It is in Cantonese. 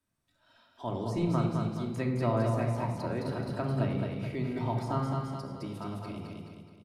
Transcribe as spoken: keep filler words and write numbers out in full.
何老師問現正在石塘咀陳更里勸學生早啲返屋企